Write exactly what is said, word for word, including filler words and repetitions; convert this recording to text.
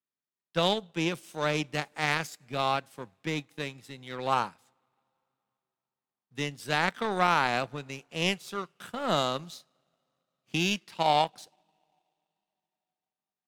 Don't be afraid to ask God for big things in your life. Then Zechariah, when the answer comes, he talks